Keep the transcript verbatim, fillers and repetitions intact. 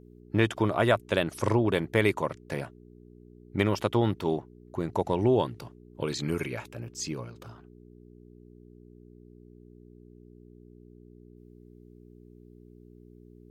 Nyt kun ajattelen Fruden pelikortteja, minusta tuntuu, kuin koko luonto olisi nyrjähtänyt sijoiltaan.